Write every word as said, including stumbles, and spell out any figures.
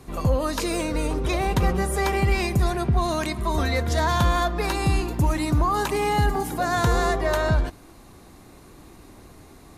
Hoje ninguém quer descer e no puri pulha chabi, puri molde almofada.